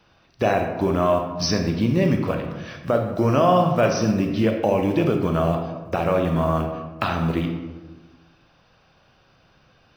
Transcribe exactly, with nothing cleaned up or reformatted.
در گناه زندگی نمی کنیم و گناه و زندگی آلوده به گناه برای ما امری